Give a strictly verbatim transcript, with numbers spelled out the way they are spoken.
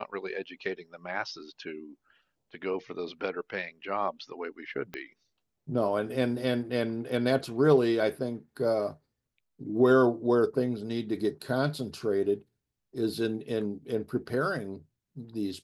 not really educating the masses to to go for those better paying jobs the way we should be. No, and and and and and that's really, I think, uh, where where things need to get concentrated is in in in preparing these